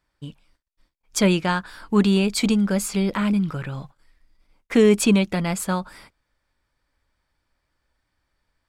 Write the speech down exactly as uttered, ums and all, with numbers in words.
저희가 우리의 줄인 것을 아는 거로 그 진을 떠나서